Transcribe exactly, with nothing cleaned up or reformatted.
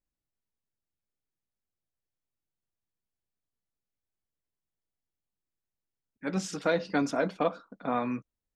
Ja, das ist eigentlich ganz einfach. Ähm,